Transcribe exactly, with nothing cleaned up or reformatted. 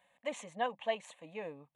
This is no place for you.